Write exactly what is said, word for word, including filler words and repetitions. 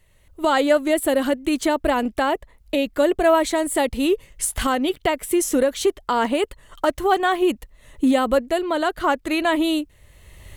वायव्य सरहद्दीच्या प्रांतात एकल प्रवाशांसाठी स्थानिक टॅक्सी सुरक्षित आहेत अथवा नाहीत याबद्दल मला खात्री नाही.